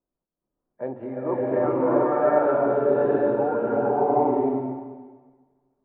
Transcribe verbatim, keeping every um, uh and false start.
And he looked down